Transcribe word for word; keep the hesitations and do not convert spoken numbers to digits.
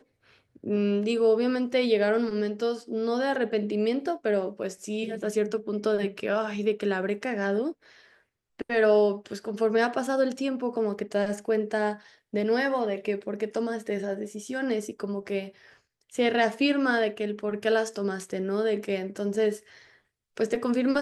Mm, digo, obviamente llegaron momentos, no de arrepentimiento, pero pues sí, hasta cierto punto de que, ay, de que la habré cagado. Pero pues conforme ha pasado el tiempo, como que te das cuenta de nuevo de que por qué tomaste esas decisiones y como que se reafirma de que el por qué las tomaste, ¿no? De que entonces, pues te confirmas